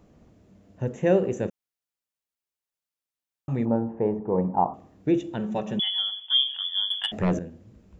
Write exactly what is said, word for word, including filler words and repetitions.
Her tale is a women face growing up, which unfortunately at present.